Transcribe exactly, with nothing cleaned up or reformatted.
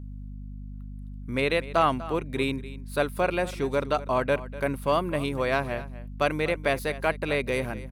ਮੇਰੇ Dhampur green sulphurless sugar ਦਾ order confirm ਨਹੀਂ ਹੋਇਆ ਹੈ, ਪਰ ਮੇਰੇ ਪੈਸੇ ਕੱਟ ਲਏ ਗਏ ਹਨ।